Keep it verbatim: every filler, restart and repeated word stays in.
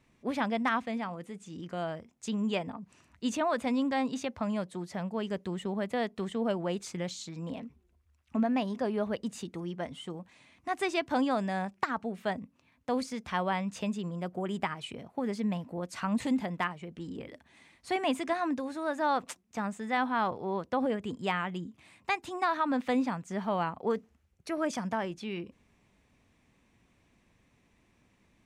我想跟大家分享我自己一个经验哦。以前我曾经跟一些朋友组成过一个读书会，这个读书会维持了十年，我们每一个月会一起读一本书。那这些朋友呢，大部分都是台湾前几名的国立大学或者是美国常春藤大学毕业的，所以每次跟他们读书的时候，讲实在话我都会有点压力，但听到他们分享之后啊，我就会想到一句